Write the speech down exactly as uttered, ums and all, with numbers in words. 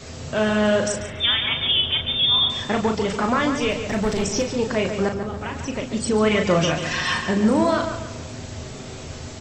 э, работали в команде, работали с техникой, у нас была практика и теория тоже. Но